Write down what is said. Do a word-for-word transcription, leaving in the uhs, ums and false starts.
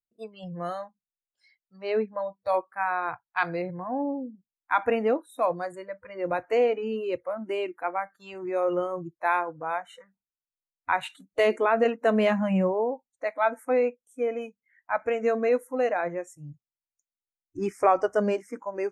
e minha irmã. Meu irmão toca... Ah, meu irmão aprendeu só, mas ele aprendeu bateria, pandeiro, cavaquinho, violão, guitarra, baixa. Acho que teclado ele também arranhou. Teclado foi que ele aprendeu meio fuleiragem, assim. E flauta também ele ficou meio